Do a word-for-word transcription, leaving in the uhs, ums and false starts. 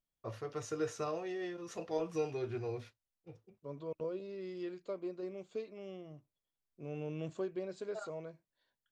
Ah, foi pra seleção e aí o São Paulo desandou de novo. Abandonou e ele também daí não fez, não, não, não não foi bem na seleção, né?